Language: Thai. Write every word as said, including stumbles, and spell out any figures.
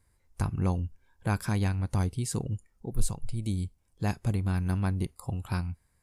ต่ำลงราคายางมะตอยที่สูงอุปสงค์ที่ดีและปริมาณน้ำมันดิบคงคลัง